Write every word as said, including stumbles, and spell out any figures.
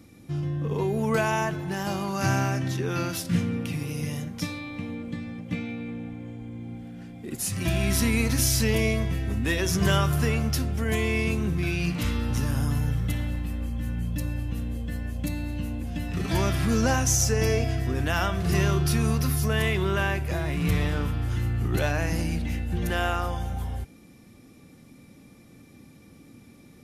Oh, right now I just can't. It's easy to sing when there's nothing to bring me down. But what will I say when I'm held to the flame like I am right now?